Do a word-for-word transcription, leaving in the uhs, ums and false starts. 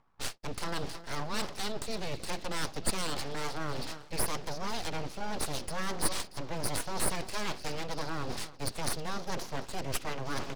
and coming, I want M T V to take it off the channels in my home. He said the way it influences drugs and brings this whole satanic thing into the home is just no good for a kid who's trying to watch